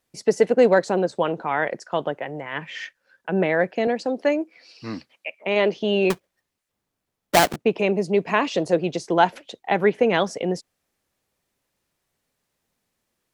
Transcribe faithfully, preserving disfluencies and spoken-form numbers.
He specifically works on this one car. It's called like a Nash American or something. Hmm. And he, that became his new passion. So he just left everything else in the